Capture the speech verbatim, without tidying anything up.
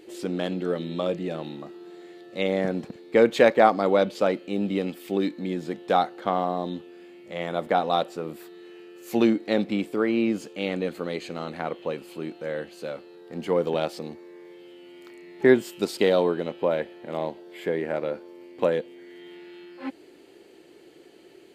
Cymendrammudium. And go check out my website, Indian Flute Music dot com, and I've got lots of flute M P threes and information on how to play the flute there, so enjoy the lesson. Here's the scale we're going to play, and I'll show you how to play it.